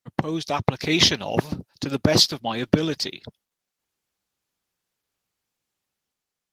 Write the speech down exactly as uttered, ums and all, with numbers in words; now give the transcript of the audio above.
proposed application of to the best of my ability.